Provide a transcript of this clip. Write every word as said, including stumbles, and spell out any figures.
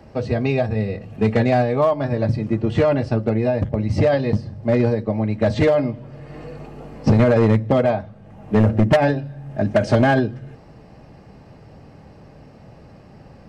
y amigas de, de Cañada de Gómez, de las instituciones, autoridades policiales, medios de comunicación, señora directora del hospital, al personal